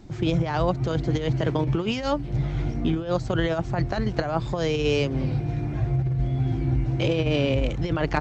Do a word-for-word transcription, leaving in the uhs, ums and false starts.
Fines de agosto esto debe estar concluido y luego solo le va a faltar el trabajo de, eh, de marcación